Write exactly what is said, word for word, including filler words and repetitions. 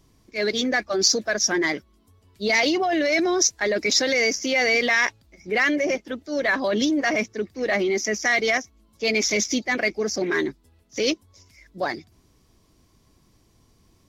que brinda con su personal. Y ahí volvemos a lo que yo le decía de las grandes estructuras o lindas estructuras innecesarias que necesitan recurso humano, ¿sí? Bueno,